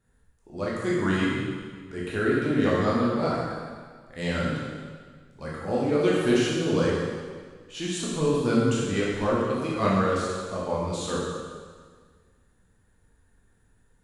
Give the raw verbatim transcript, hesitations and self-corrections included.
Like the grebe, they carried their young on their back, and, like all the other fish in the lake, she supposed them to be a part of the unrest up on the surface.